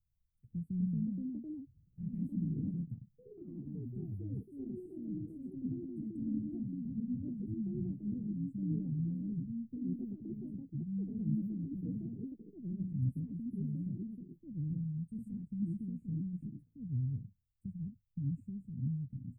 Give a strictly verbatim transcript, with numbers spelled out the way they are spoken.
波菲诺，波菲诺，大概是两个岛，这夏天去的时候是特别热，就是还蛮舒服的那个感觉。